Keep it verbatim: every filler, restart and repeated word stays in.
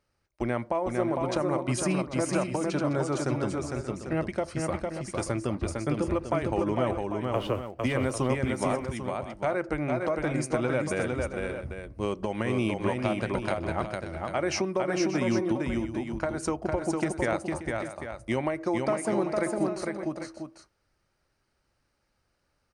Puneam pauză, mă duceam la P C, mergeam, bă, ce Dumnezeu se întâmplă, se întâmplă. Mi-a picat fisa, că se întâmplă, se întâmplă Pi-hole-ul meu, așa, D N S-ul meu privat, care prin toate listele de domenii blocate pe care le-am, are și un domeniu de YouTube care se ocupă cu chestia asta. Eu mai căutasem în trecut,